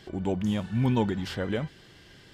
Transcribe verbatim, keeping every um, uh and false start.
удобнее, много дешевле.